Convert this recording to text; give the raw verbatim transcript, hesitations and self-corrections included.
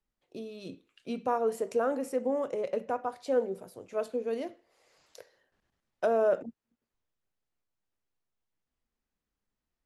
Ils, ils parlent cette langue, c'est bon, et elle t'appartient d'une façon. Tu vois ce que je veux dire? Euh,